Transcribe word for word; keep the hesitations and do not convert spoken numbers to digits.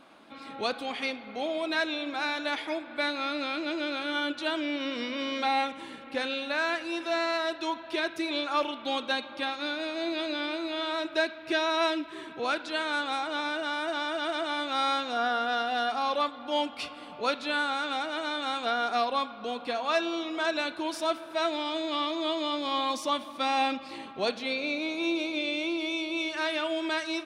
وتحبون المال حبا جما كلا إذا دكت الأرض دكا دكا وجاء ربك وجاء ربك والملك صفا صفا وجيء يومئذ